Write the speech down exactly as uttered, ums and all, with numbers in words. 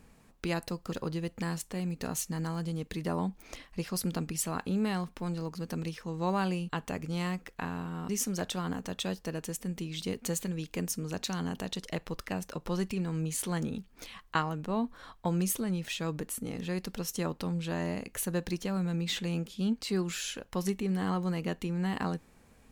piatok o devätnástej mi to asi na nálade nepridalo. Rýchlo som tam písala e-mail, v pondelok sme tam rýchlo volali a tak nejak. A když som začala natáčať, teda cez ten týždeň, cez ten víkend som začala natáčať aj podcast o pozitívnom myslení. Alebo o myslení všeobecne. Že je to proste o tom, že k sebe priťahujeme myšlienky, či už pozitívne alebo negatívne, ale